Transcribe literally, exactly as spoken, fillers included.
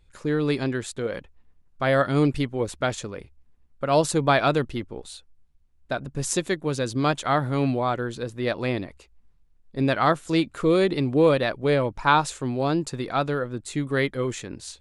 clearly understood, by our own people especially, but also by other peoples, that the Pacific was as much our home waters as the Atlantic, and that our fleet could and would at will pass from one to the other of the two great oceans.